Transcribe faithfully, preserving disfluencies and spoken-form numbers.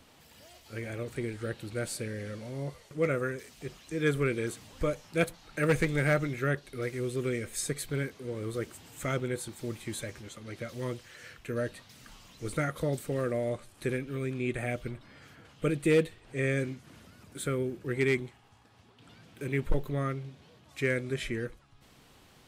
Like, I don't think a direct was necessary at all. Whatever, it, it is what it is. But that's everything that happened in direct. Like, it was literally a six minute, well, it was like five minutes and forty-two seconds or something like that long. Direct was not called for at all. Didn't really need to happen. But it did, and so we're getting a new Pokemon gen this year.